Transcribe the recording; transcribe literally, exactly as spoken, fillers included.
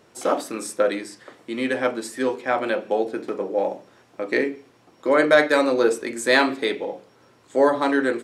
Substance studies, you need to have the steel cabinet bolted to the wall. Okay? Going back down the list, exam table, four hundred